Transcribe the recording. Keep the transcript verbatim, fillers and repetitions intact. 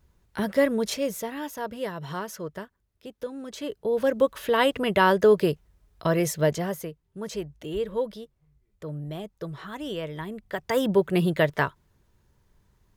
अगर मुझे ज़रा सा भी आभास होता कि तुम मुझे ओवरबुक फ्लाइट में डाल दोगे और इस वजह से मुझे देर होगी, तो मैं तुम्हारी एयरलाइन कतई बुक नहीं करता।